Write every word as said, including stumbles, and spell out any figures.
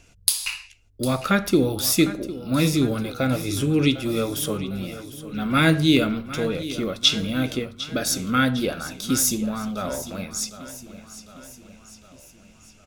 Wakati wa usiku, mwezi huonekana vizuri juu ya uso wa dunia, na maji ya mto yakiwa chini yake, basi maji yanaakisi mwanga wa mwezi.